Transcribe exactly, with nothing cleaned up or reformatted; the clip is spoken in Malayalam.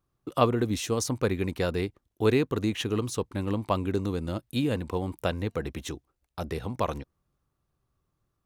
അവരുടെ വിശ്വാസം പരിഗണിക്കാതെ ഒരേ പ്രതീക്ഷകളും സ്വപ്നങ്ങളും പങ്കിടുന്നുവെന്ന് ഈ അനുഭവം തന്നെ പഠിപ്പിച്ചു, അദ്ദേഹം പറഞ്ഞു.